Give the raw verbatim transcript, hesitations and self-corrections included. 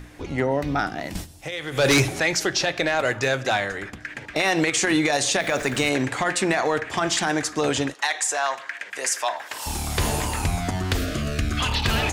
your mind. Hey everybody, thanks for checking out our Dev Diary. And make sure you guys check out the game Cartoon Network Punch Time Explosion X L this fall.